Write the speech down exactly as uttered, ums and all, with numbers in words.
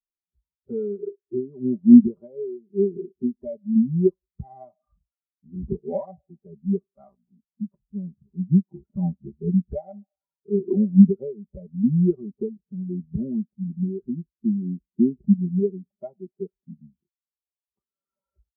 euh, et on voudrait euh, établir par le droit, c'est-à-dire par des fictions juridiques au sens de Bentham, euh, on voudrait établir quels sont les bons et qui le méritent et ceux qui ne méritent pas d'être persécutés.